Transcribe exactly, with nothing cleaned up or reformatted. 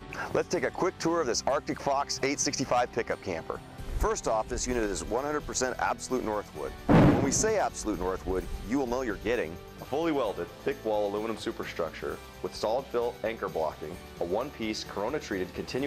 Let's take a quick tour of this Arctic Fox eight sixty-five pickup camper. First off, this unit is one hundred percent absolute Northwood. When we say absolute Northwood, you will know you're getting a fully welded, thick wall aluminum superstructure with solid fill anchor blocking, a one-piece Corona treated continuous